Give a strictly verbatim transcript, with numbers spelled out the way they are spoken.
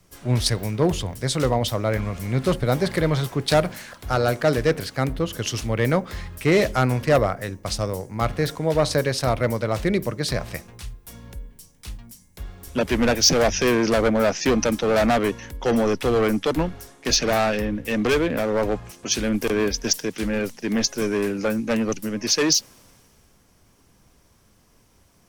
un segundo uso. De eso le vamos a hablar en unos minutos, pero antes queremos escuchar al alcalde de Tres Cantos, Jesús Moreno, que anunciaba el pasado martes cómo va a ser esa remodelación y por qué se hace. La primera que se va a hacer es la remodelación tanto de la nave como de todo el entorno, que será en, en breve, a lo largo posiblemente de, de este primer trimestre del año dos mil veintiséis.